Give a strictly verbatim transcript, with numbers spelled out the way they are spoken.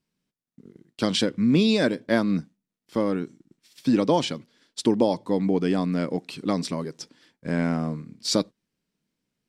kanske mer än för fyra dagar sedan står bakom både Janne och landslaget. Eh, så att